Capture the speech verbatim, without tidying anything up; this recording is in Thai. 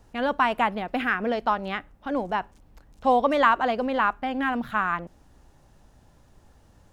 งั้นเราไปกันเนี่ยไปหามันเลยตอนเนี้ยเพราะหนูแบบโทรก็ไม่รับอะไรก็ไม่รับแม่งน่ารำคาญ